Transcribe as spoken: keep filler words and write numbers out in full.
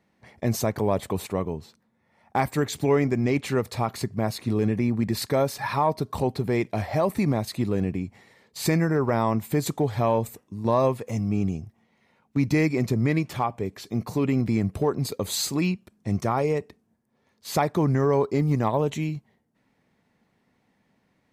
and psychological struggles. After exploring the nature of toxic masculinity, we discuss how to cultivate a healthy masculinity centered around physical health, love, and meaning. We dig into many topics, including the importance of sleep and diet, psychoneuroimmunology,